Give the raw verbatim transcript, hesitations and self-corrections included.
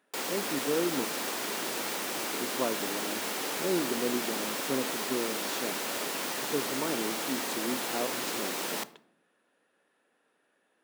Thank you very much, replied the lad, laying the money down in front of the door of the shop, because the miner refused to reach out his hand for it.